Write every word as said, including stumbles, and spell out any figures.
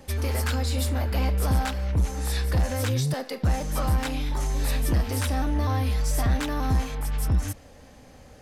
Ты так хочешь мой get love, говоришь, что ты bad boy, но ты со мной, со мной.